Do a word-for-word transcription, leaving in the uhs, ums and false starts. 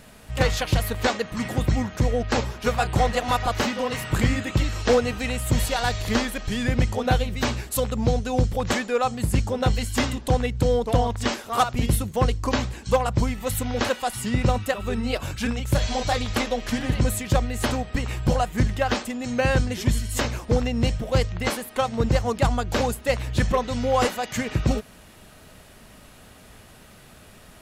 Qu'elle cherche à se faire des plus grosses boules que Rocco. Je vais grandir ma patrie dans l'esprit d'équipe. On évite les soucis à la crise épidémique. On arrive sans demander aux produits de la musique. On investit tout en étant authentique, rapide. Souvent les comiques dans la peau ils veulent se montrer facile intervenir. Je nique cette mentalité d'enculé. Je me suis jamais stoppé pour la vulgarité ni même les justiciers. On est né pour être des esclaves modernes. Regarde ma grosse tête, j'ai plein de mots à évacuer pour